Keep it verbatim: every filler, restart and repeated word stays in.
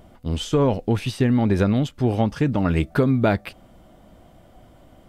on sort officiellement des annonces pour rentrer dans les comebacks.